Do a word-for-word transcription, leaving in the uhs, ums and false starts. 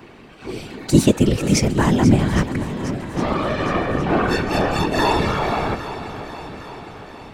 και είχε τυλιχθεί σε μπάλα με αγάπη.